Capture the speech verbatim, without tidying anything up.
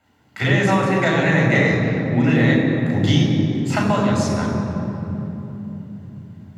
그래서 생각을 했는데 오늘의 복이 삼 번이었습니다.